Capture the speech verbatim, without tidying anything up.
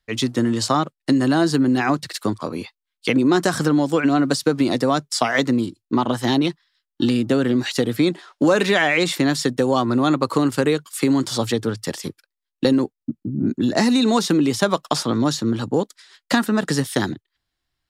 جدا اللي صار إنه لازم إن عودتك تكون قوية. يعني ما تأخذ الموضوع إنه أنا بس ببني أدوات تصعدني مرة ثانية لدوري المحترفين وارجع أعيش في نفس الدوام وأنا بكون فريق في منتصف جدول الترتيب. لأنه الأهلي الموسم اللي سبق أصلا موسم الهبوط كان في المركز الثامن،